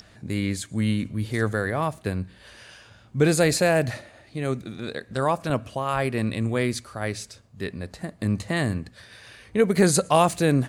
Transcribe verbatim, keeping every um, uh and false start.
These we, we hear very often. But as I said, you know, they're often applied in, in ways Christ didn't intend. You know, because often